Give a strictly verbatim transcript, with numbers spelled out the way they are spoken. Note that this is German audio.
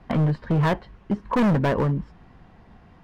Industrie hat, ist Kunde bei uns.